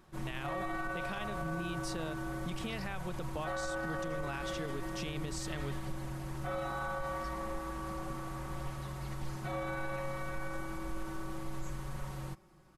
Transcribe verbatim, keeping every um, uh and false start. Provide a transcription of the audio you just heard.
now, they kind of need to... You can't have what the Bucks were doing last year with Jameis and with...